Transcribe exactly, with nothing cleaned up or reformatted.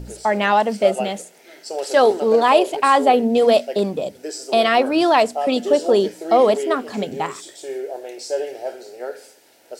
are now out of business. So life as I knew it ended. And I realized pretty quickly, oh, it's not coming back.